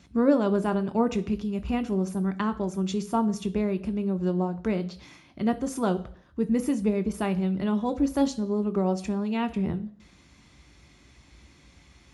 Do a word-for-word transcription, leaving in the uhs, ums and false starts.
Marilla was out in the orchard picking a panful of summer apples when she saw Mister Barry coming over the log bridge and up the slope, with Missus Barry beside him and a whole procession of little girls trailing after him.